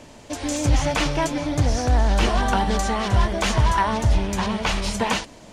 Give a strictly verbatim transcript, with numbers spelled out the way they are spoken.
All the time I can't stop.